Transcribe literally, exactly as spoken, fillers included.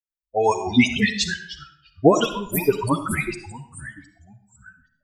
or leakage. What if we the concrete?